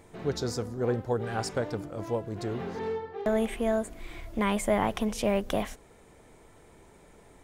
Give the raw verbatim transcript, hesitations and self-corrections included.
which is a really important aspect of, of what we do. It really feels nice that I can share a gift.